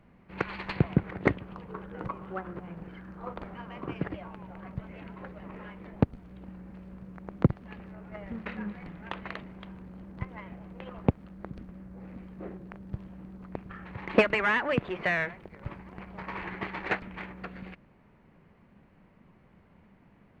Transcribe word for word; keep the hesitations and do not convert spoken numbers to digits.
He'll be right with you, sir.